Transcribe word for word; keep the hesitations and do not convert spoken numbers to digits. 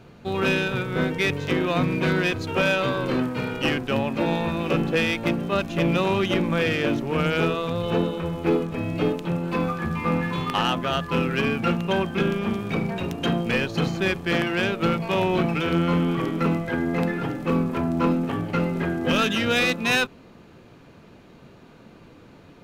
River gets you under its spell. You don't want to take it, but you know you may as well. I've got the riverboat blues, Mississippi riverboat blues. Well, you ain't never